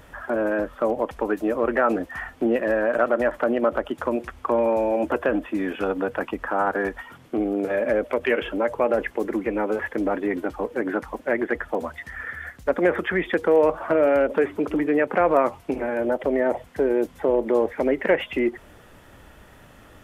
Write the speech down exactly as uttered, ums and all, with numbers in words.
są odpowiednie organy. Nie, Rada Miasta nie ma takiej kompetencji, żeby takie kary po pierwsze nakładać, po drugie nawet tym bardziej egzekwować. Natomiast oczywiście to, to jest z punktu widzenia prawa, natomiast co do samej treści,